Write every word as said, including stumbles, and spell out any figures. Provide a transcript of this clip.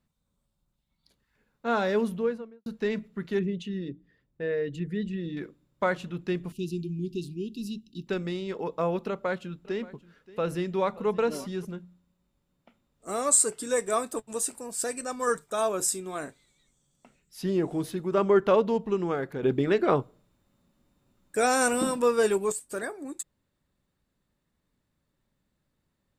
Ah, é os dois ao mesmo tempo, porque a gente é, divide parte do tempo fazendo muitas lutas e, e também o- a outra parte do tempo fazendo acrobacias, né? Nossa, que legal. Então você consegue dar mortal assim no ar. Sim, eu consigo dar mortal duplo no ar, cara. É bem legal. Caramba, velho, eu gostaria muito.